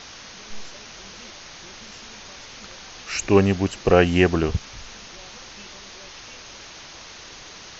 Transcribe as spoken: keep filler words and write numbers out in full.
что нибудь про еблю